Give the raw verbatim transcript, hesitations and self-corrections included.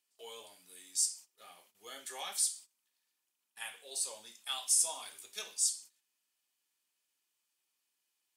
oil on these uh, worm drives and also on the outside of the pillars.